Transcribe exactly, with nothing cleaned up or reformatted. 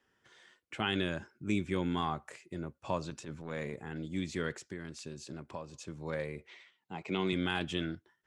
trying to leave your mark in a positive way and use your experiences in a positive way. I can only imagine